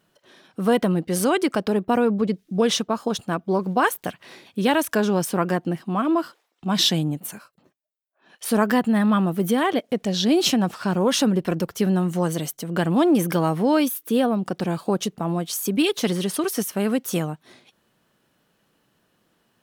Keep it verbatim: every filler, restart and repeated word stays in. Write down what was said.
В этом эпизоде, который порой будет больше похож на блокбастер, я расскажу о суррогатных мамах-мошенницах. Суррогатная мама в идеале — это женщина в хорошем репродуктивном возрасте, в гармонии с головой, с телом, которая хочет помочь себе через ресурсы своего тела.